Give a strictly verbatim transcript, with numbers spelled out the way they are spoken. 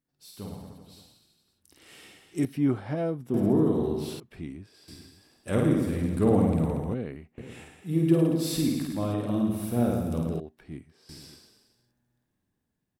storms. If you have the world's peace, everything going your way, you don't seek my unfathomable peace.